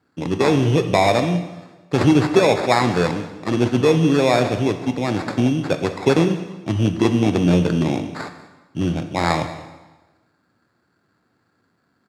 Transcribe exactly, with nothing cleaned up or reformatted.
Well, the day he hit bottom, because he was still floundering, and it was the day he realized that he had people on his team that were quitting, and he didn't even know their names. And he was like, wow.